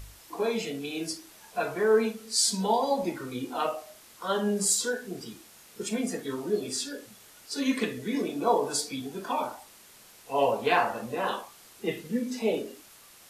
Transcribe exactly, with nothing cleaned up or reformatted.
equation means a very small degree of uncertainty, which means that you're really certain. So you could really know the speed of the car. Oh yeah, but now, if you take